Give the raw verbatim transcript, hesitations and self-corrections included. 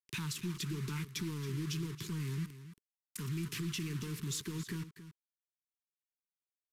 past week to go back to our original plan of me preaching in both Muskoka